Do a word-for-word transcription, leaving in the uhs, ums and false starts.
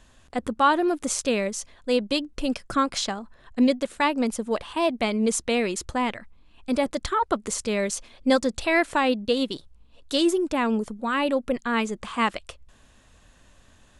At the bottom of the stairs lay a big pink conch shell amid the fragments of what had been Miss Barry's platter, and at the top of the stairs knelt a terrified Davy, gazing down with wide-open eyes at the havoc.